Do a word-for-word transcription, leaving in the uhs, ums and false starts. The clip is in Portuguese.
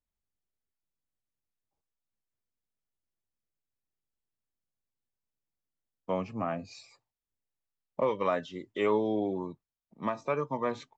Bom demais. Ô, Vlad, eu. Mais tarde eu converso